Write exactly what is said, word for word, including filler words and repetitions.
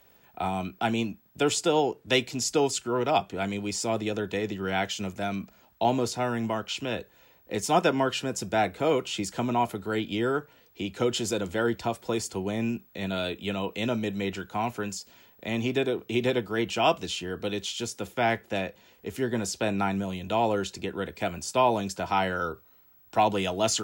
Um, I mean, they're still, they can still screw it up. I mean, we saw the other day the reaction of them almost hiring Mark Schmidt. It's not that Mark Schmidt's a bad coach. He's coming off a great year. He coaches at a very tough place to win in a, you know, in a mid-major conference. And he did a, he did a great job this year. But it's just the fact that if you're going to spend nine million dollars to get rid of Kevin Stallings to hire probably a lesser